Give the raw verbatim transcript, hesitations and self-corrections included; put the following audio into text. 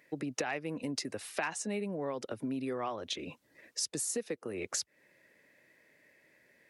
We'll be diving into the fascinating world of meteorology, specifically exp-